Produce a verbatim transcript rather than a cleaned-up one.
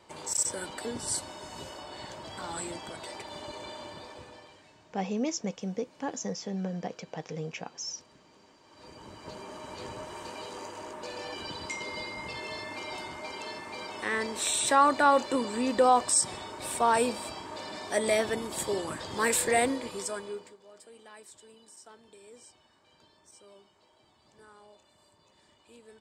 circles. Ah, you got it. But he missed making big bucks and soon went back to peddling drugs. And shout out to Redox five eleven four. My friend, he's on YouTube also. He live streams some days. So now he will